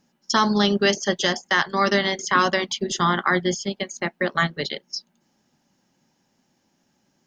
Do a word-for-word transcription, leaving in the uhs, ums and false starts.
Some linguists suggest that Northern and Southern Tutchone are distinct and separate languages.